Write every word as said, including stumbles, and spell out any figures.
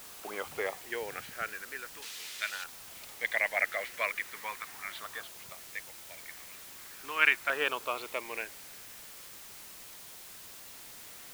Puheenjohtaja Joonas Hänninen, millä tuntuu tänään Vekaravarkaus palkittu valtakunnallisella keskustatekopalkinnolla? No erittäin hienoltahan se tämmönen